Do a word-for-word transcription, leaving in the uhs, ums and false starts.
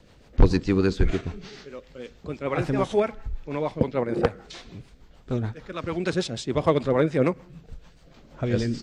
positivo de su equipo. Pero, eh, ¿contra Valencia va a jugar o no va a jugar contra Valencia? Perdona. Es que la pregunta es esa, si va a jugar contra Valencia o no. Javier,